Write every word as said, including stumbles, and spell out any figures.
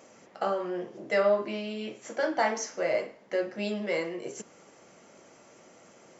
um there will be certain times where the green man is